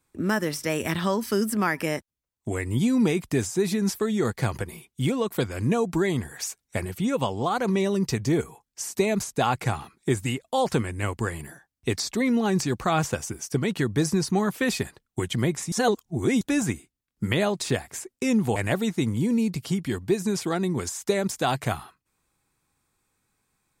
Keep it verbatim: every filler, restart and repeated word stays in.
Mother's Day at Whole Foods Market. When you make decisions for your company, you look for the no-brainers. And if you have a lot of mailing to do, Stamps dot com is the ultimate no-brainer. It streamlines your processes to make your business more efficient, which makes you sell busy. Mail checks, invoice, and everything you need to keep your business running with Stamps dot com.